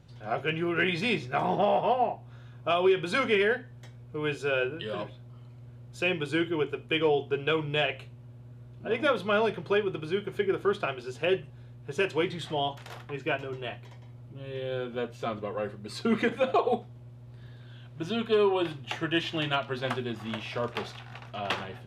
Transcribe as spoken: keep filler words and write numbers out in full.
How can you resist? No. Uh, we have Bazooka here, who is uh, yeah. same Bazooka with the big old the no neck. I think that was my only complaint with the Bazooka figure the first time is his head. His head's way too small, and he's got no neck. Yeah, that sounds about right for Bazooka, though. Bazooka was traditionally not presented as the sharpest uh, knife